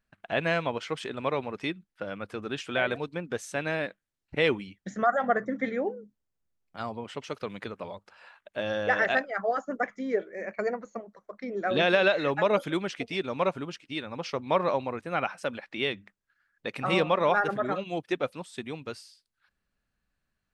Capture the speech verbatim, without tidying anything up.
انا ما بشربش الا مره ومرتين، فما تقدريش تقولي على مدمن، بس انا هاوي. بس مرة مرتين في اليوم؟ انا ما بشربش اكتر من كده طبعا. لا آه، ثانية، هو أصلا ده كتير. خلينا بس متفقين الأول. لا لا لا، لو أنا مره في اليوم مش كتير، لو مره في اليوم مش كتير، انا بشرب مره او مرتين على حسب الاحتياج. لكن هي اه مره لا، واحده أنا في مرة. اليوم، وبتبقى في نص اليوم بس.